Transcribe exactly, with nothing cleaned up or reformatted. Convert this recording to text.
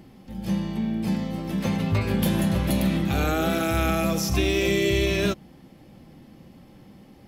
I'll stay.